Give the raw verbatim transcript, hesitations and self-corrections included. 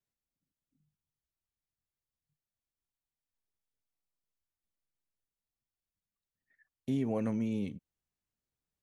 Y bueno, mi,